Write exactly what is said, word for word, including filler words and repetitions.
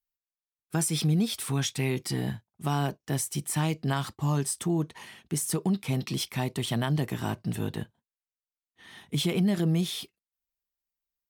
Was ich mir nicht vorstellte, war, dass die Zeit nach Pauls Tod bis zur Unkenntlichkeit durcheinander geraten würde. Ich erinnere mich,